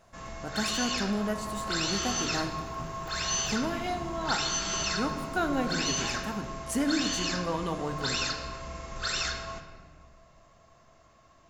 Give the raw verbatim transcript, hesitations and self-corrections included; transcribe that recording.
私は友達として呼びたくないとか、この辺はよく考えてみてください。多分全部自分が思い込む。